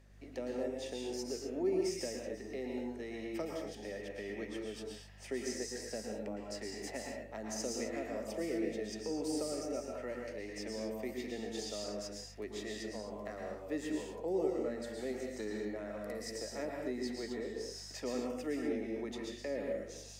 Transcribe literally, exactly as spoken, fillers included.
dimensions that we stated in the functions P H P, which was three sixty-seven by two ten. And so we have our three images all sized up correctly to our featured image size, which is on our visual. All that remains for me to do now is to add these widgets to our three new widget areas.